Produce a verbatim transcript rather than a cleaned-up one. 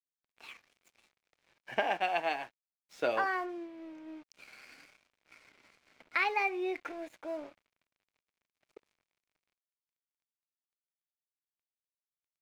So. Um. I love you, Cusco.